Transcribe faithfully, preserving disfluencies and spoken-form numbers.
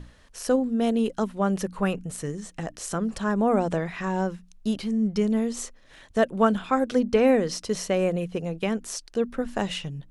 So many of one's acquaintances at some time or other have eaten dinners that one hardly dares to say anything against the profession,